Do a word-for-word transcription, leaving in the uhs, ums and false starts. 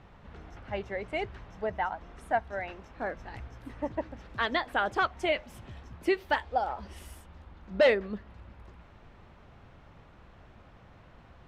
hydrated without suffering. Perfect. And that's our top tips to fat loss. Boom.